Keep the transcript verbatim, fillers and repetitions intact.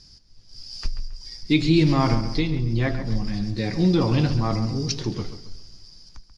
Ik hie mar in tinten jak oan en dêrûnder allinnich mar in oerstrûper.